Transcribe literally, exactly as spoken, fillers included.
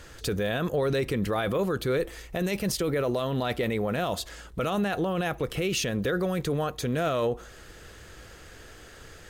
to them, or they can drive over to it and they can still get a loan like anyone else. But on that loan application, they're going to want to know